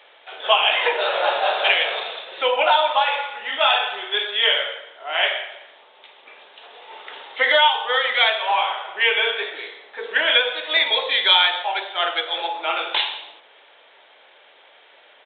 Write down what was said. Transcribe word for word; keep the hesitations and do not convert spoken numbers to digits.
But, anyway, so what I would like for you guys to do this year, alright? Figure out where you guys are, realistically. Because realistically, most of you guys probably started with almost none of this.